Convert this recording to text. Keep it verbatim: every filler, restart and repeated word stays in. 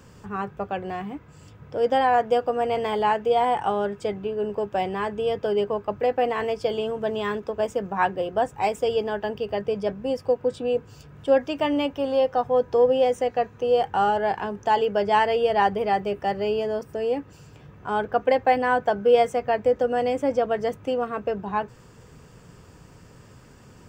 हाथ पकड़ना है। तो इधर आराध्या को मैंने नहला दिया है और चड्डी उनको पहना दी है। तो देखो कपड़े पहनाने चली हूँ बनियान तो कैसे भाग गई। बस ऐसे ये नौटंकी करती है, जब भी इसको कुछ भी चोटी करने के लिए कहो तो भी ऐसे करती है। और ताली बजा रही है, राधे राधे कर रही है दोस्तों ये, और कपड़े पहनाओ तब भी ऐसे करती है। तो मैंने इसे ज़बरदस्ती वहाँ पे भाग